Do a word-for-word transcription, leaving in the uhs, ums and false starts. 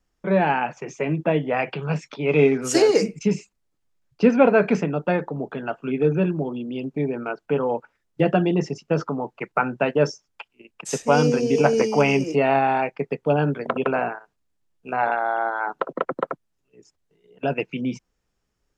A sesenta ya, ¿qué más quieres? O sea, sí, Sí, sí, es, sí es verdad que se nota como que en la fluidez del movimiento y demás, pero ya también necesitas como que pantallas que, que te puedan rendir la sí. frecuencia, que te puedan rendir la, la, este, la definición.